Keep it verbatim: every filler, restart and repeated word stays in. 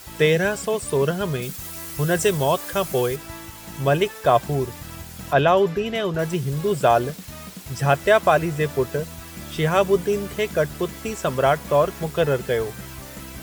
तेरहं सौ सोरहं में हुन जे मौत खां पोइ मलिक काफूर अलाउद्दीन ऐं उन जी हिंदू ज़ाल झात्यापाली जे पुटु शिहाबुद्दीन खे कठपुतली सम्राट तौरु मुक़ररु कयो।